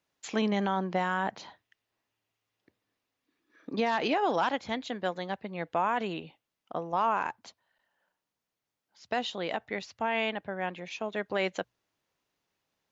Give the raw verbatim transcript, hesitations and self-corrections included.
Let's lean in on that. Yeah, you have a lot of tension building up in your body, a lot, especially up your spine, up around your shoulder blades, up